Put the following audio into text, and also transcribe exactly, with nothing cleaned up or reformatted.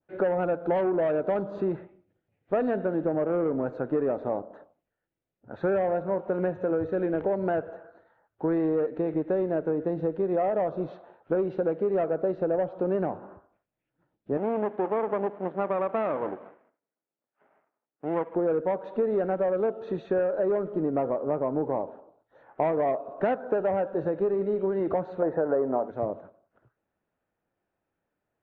ikka vahel, et laula ja tantsi, väljenda nüüd oma rõõmu, et sa kirja saad. Sõjaväes noortel meestel oli selline komme, et kui keegi teine tõi teise kirja ära, siis lõi selle kirjaga teisele vastu nina. Ja nii mitu korda mitmes nädala päev oli. Kui oli paks kiri ja nädala lõpp, siis ei olnudki nii väga, väga mugav. Aga kätte taheti see kiri niikuinii kas või selle hinnaga saada.